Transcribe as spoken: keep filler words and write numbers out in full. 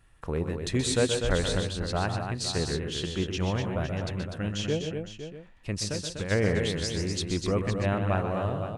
that two such persons as I have considered should be joined by intimate friendship? Can such barriers as these be broken down by love?